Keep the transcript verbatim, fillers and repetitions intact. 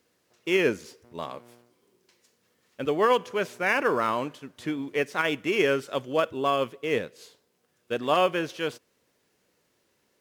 is love. And the world twists that around to, to its ideas of what love is. That love is just